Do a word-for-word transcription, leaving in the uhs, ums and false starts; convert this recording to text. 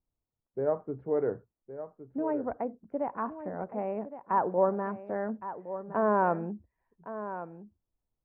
Stay off the Twitter. Stay off the Twitter. No, I, I did it after, no, I, okay? I did it after, at Lore Master. Okay? At Lore Master. Um, um,